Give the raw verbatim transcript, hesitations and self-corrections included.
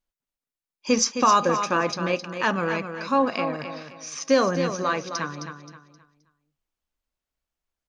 His father tried to make Amalek co-heir still in his lifetime.